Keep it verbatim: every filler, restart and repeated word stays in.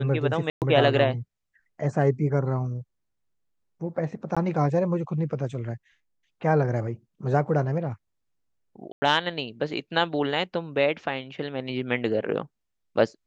सुन के बताऊं इमरजेंसी मेरे को फंड में क्या डाल लग रहा रहा है। हूँ, एस आई पी कर रहा हूँ, वो पैसे पता नहीं कहाँ जा रहे हैं, मुझे खुद नहीं पता चल रहा है. क्या लग रहा है भाई, मजाक उड़ाना है मेरा? उड़ाना नहीं, बस इतना बोलना है तुम बैड फाइनेंशियल मैनेजमेंट कर रहे हो, बस।